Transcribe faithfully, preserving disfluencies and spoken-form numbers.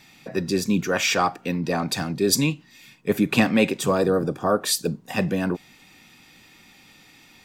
at the Disney Dress Shop in downtown Disney. If you can't make it to either of the parks, the headband